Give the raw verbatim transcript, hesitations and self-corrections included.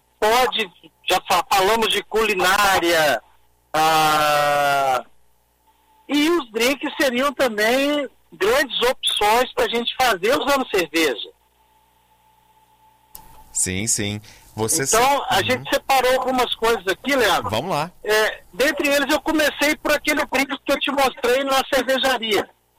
pode, já falamos de culinária, ah, e os drinks seriam também grandes opções para a gente fazer usando cerveja. Sim, sim. Você então, se... a uhum. gente separou algumas coisas aqui, Leandro. Vamos lá. É, dentre eles, eu comecei por aquele drink que eu te mostrei na cervejaria.